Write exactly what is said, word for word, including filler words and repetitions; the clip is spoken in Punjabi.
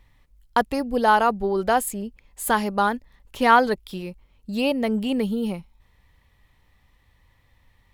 ਅਤੇ ਬੁਲਾਰਾ ਬੋਲਦਾ ਸੀ, ਸਾਹਿਬਾਨ, ਖਿਆਲ ਰਖੀਏ, ਯੇ ਨੰਗੀ ਨਹੀਂ ਹੈ.